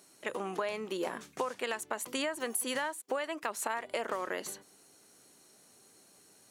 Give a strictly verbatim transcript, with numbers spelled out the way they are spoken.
un buen día, porque las pastillas vencidas pueden causar errores.